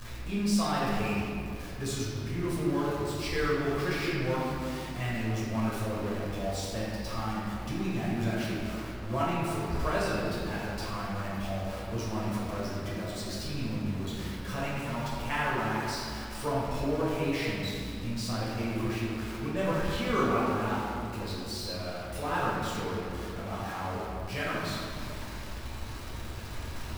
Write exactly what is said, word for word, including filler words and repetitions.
inside of Haiti. This was beautiful work, it was charitable Christian work, and it was wonderful. And Paul spent time doing that. He was actually running for president at the time. Rand Paul was running for president in two thousand sixteen when he was cutting out cataracts from poor Haitians inside of Haiti, which you would never hear about now because it's a flattering story about how generous